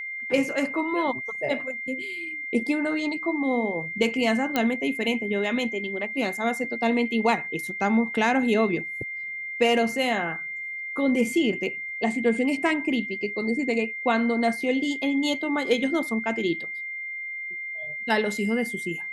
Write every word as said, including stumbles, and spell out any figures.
Eso es como, no sé, pues, que- es que uno viene como de crianzas totalmente diferentes y obviamente ninguna crianza va a ser totalmente igual, eso estamos claros y obvios. Pero, o sea, con decirte, la situación es tan creepy que con decirte que cuando nació el, li- el nieto, ma- ellos dos son catiritos, o sea, los hijos de sus hijas.